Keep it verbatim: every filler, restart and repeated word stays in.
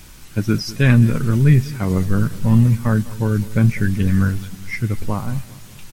As it stands at release, however, only hardcore adventure gamers should apply.